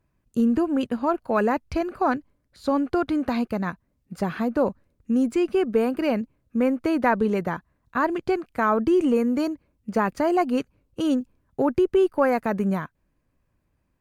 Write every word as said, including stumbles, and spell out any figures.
ᱤᱧ ᱫᱚ ᱢᱤᱫ ᱦᱚᱲ ᱠᱚᱞᱟᱨ ᱴᱷᱮᱱ ᱠᱷᱚᱱ ᱥᱚᱱᱛᱚᱨ ᱨᱤᱧ ᱛᱟᱦᱮᱸ ᱠᱟᱱᱟ ᱡᱟᱦᱟᱸᱭ ᱫᱚ ᱱᱤᱡᱮᱜᱮ ᱵᱮᱝᱠ ᱨᱮᱱ ᱢᱮᱱᱛᱮᱭ ᱫᱟᱹᱵᱤ ᱞᱮᱫᱟ ᱟᱨ ᱢᱤᱫᱴᱟᱝ ᱠᱟᱹᱣᱰᱤ ᱞᱮᱱᱫᱮᱱ ᱡᱟᱪᱟᱭ ᱞᱟᱹᱜᱤᱫ ᱤᱧ ᱳ ᱴᱤ ᱯᱤᱭ ᱠᱚᱭ ᱟᱠᱟᱫᱤᱧᱟ ᱾